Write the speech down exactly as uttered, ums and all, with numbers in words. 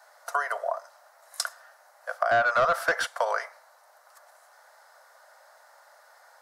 three to one. If I add another fixed pulley,